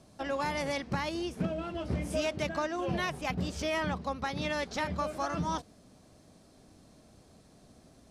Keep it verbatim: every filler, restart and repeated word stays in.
Lugares del país, siete columnas, y aquí llegan los compañeros de Chaco Formosa.